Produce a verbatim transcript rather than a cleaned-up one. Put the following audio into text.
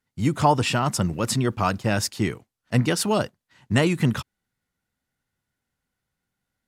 You call the shots on what's in your podcast queue. And guess what? Now you can call